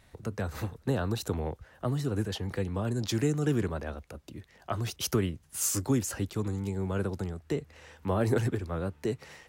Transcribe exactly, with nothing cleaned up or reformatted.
だってあのねあの人もあの人が出た瞬間に周りの呪霊のレベルまで上がったっていう、あの一人すごい最強の人間が生まれたことによって周りのレベルも上がって、